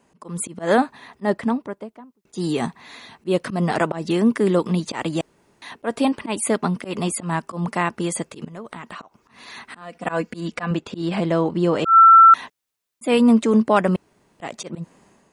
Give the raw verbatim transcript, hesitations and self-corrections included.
គុំស៊ីវិលនៅក្នុងប្រទេសកម្ពុជាវាគ្មិនរបស់យើងគឺលោកនីចរិយាប្រធានផ្នែកស៊ើបអង្កេតនៃសមាគមការពារសិទ្ធិមនុស្សអាតហុកហើយក្រោយពីកម្មវិធី Hello វី អូ เอ ផ្សេងនឹងជូនព័ត៌មានប្រាក់ជាតិ